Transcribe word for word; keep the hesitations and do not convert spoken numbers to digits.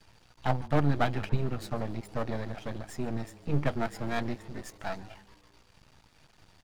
autor de varios libros sobre la historia de las relaciones internacionales de España.